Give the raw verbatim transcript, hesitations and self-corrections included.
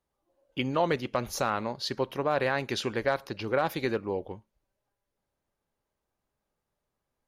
Il nome di Panzano si può trovare anche sulle carte geografiche del luogo.